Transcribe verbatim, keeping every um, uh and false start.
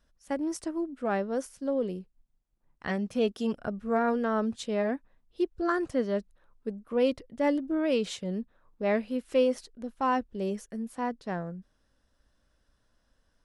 said Mister Hoopdriver slowly, and taking a brown armchair, he planted it with great deliberation where he faced the fireplace and sat down.